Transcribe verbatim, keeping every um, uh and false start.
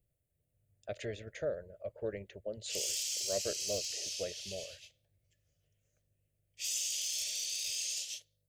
After his return, according to one source, Robert loved his wife more.